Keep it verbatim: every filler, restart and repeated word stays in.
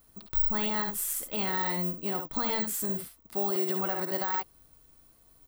plants and, you know, plants and foliage and whatever that I